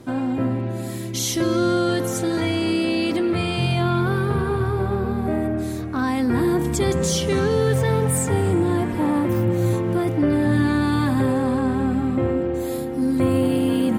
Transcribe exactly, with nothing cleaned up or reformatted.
shoots lead me on. I love to choose and see my path, but now lead